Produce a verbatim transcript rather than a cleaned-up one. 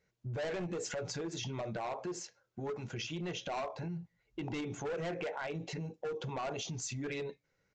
Während des französischen Mandates wurden verschiedene Staaten in dem vorher geeinten ottomanischen Syrien